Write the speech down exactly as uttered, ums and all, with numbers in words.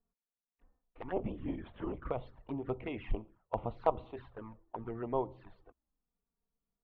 may be used to request invocation of a subsystem on the remote system.